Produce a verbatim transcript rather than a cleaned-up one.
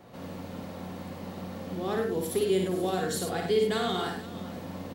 Water will feed into water, so I did not